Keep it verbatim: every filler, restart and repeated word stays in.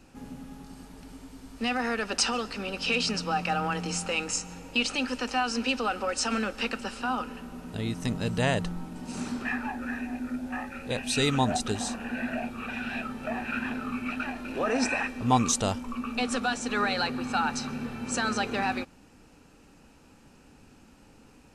Never heard of a total communications blackout on one of these things. You'd think with a thousand people on board, someone would pick up the phone. No, you'd think they're dead. Yep, see, monsters. What is that? A monster. It's a busted array like we thought. Sounds like they're having...